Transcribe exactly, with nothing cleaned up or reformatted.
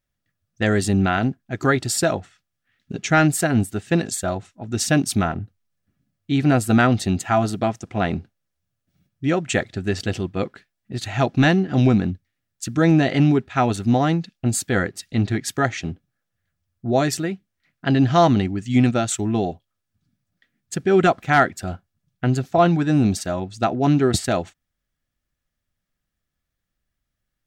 There is in man a greater self that transcends the finite self of the sense-man, even as the mountain towers above the plain. The object of this little book is to help men and women to bring their inward powers of mind and spirit into expression, wisely and in harmony with universal law, to build up character and to find within themselves that wondrous self